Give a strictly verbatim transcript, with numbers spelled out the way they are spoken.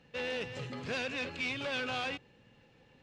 घर की लड़ाई